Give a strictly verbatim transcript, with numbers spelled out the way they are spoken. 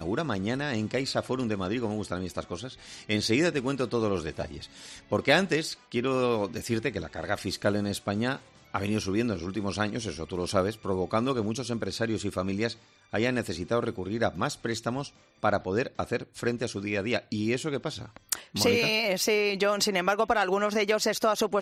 inaugura mañana en Caixa Forum de Madrid, como me gustan a mí estas cosas. Enseguida te cuento todos los detalles. Porque antes quiero decirte que la carga fiscal en España ha venido subiendo en los últimos años, eso tú lo sabes, provocando que muchos empresarios y familias hayan necesitado recurrir a más préstamos para poder hacer frente a su día a día. ¿Y eso qué pasa, Mónica? Sí, sí, John. Sin embargo, para algunos de ellos esto ha supuesto